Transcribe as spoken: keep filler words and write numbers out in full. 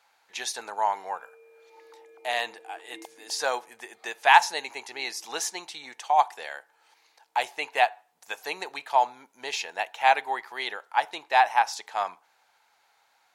just in the wrong order. And it, so the, the fascinating thing to me is listening to you talk there. I think that the thing that we call mission, that category creator, I think that has to come